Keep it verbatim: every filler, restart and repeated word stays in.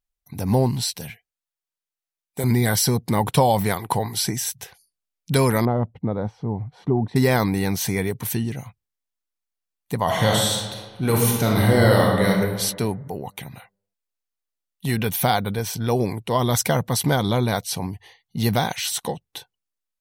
The Monster. Den nedsuttna Octavian kom sist. Dörrarna öppnades och slogs igen i en serie på fyra. Det var höst, luften hög över stubbåkarna. Ljudet färdades långt och alla skarpa smällar lät som gevärsskott.